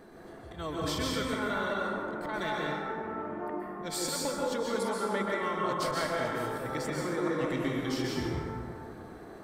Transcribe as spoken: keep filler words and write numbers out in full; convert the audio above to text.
You know, the shoes are kind of, kind of, the simple Jordans want to make them attractive. I guess that's really all you can do with the shoe.